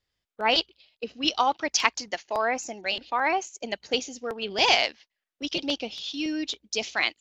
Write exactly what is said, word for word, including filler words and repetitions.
right? If we all protected the forests and rainforests in the places where we live, we could make a huge difference.